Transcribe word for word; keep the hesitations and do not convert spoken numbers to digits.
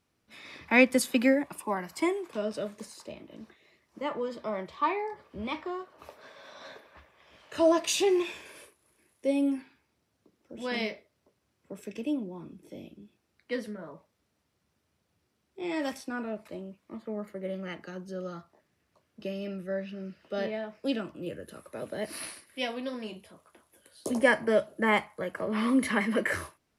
I rate this figure a four out of ten because of the standing. That was our entire NECA collection thing. Personally, wait. We're forgetting one thing. Gizmo. Yeah, that's not a thing. Also, we're forgetting that Godzilla game version, but yeah. we don't need to talk about that. Yeah, we don't need to talk about this. We got the that like a long time ago.